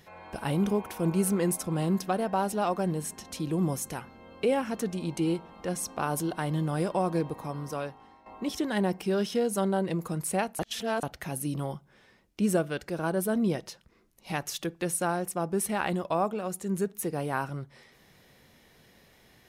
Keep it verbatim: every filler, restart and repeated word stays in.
Beeindruckt von diesem Instrument war der Basler Organist Thilo Muster. Er hatte die Idee, dass Basel eine neue Orgel bekommen soll. Nicht in einer Kirche, sondern im Konzertcasino. Dieser wird gerade saniert. Herzstück des Saals war bisher eine Orgel aus den siebziger Jahren.